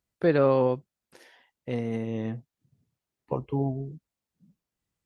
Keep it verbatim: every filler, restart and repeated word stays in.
pero eh, por tu